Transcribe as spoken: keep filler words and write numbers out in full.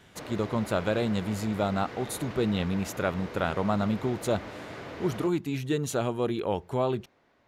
Dokonca verejne vyzýva na odstúpenie ministra vnútra Romana Mikulca. Už druhý týždeň sa hovorí o koaličnej